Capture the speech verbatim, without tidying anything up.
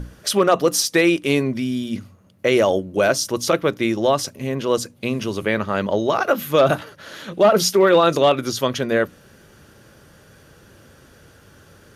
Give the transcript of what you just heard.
Next one up, let's stay in the A L West. Let's talk about the Los Angeles Angels of Anaheim. A lot of, uh, a lot of storylines, a lot of dysfunction there.